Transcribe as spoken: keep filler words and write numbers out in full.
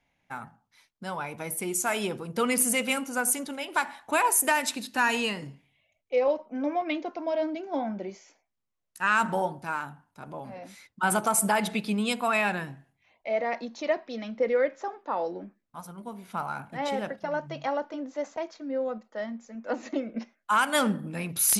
Tá. Não, aí vai ser isso aí. Eu vou- Então, nesses eventos assim, tu nem vai. Qual é a cidade que tu tá aí? Eu, no momento, eu tô morando em Londres. Ah, bom, tá, tá bom. É. Mas a tua cidade pequenininha qual era? Era Itirapina, interior de São Paulo. Nossa, eu nunca ouvi falar. É, porque ela tem, Itirapina. ela tem dezessete mil habitantes, então assim. Ah, não, é impossível.